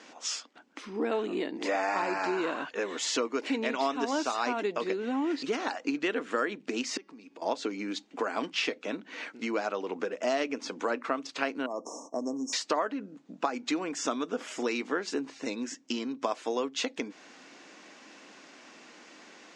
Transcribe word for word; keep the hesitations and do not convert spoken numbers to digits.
Brilliant yeah, idea. They were so good. Can you and on tell the us side, how to okay, do those? Yeah, he did a very basic meatball. So he used ground chicken. You add a little bit of egg and some breadcrumbs to tighten it up. And then he started by doing some of the flavors and things in buffalo chicken.